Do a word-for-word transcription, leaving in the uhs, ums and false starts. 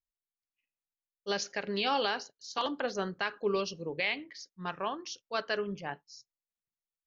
Les carnioles solen presentar colors groguencs, marrons o ataronjats.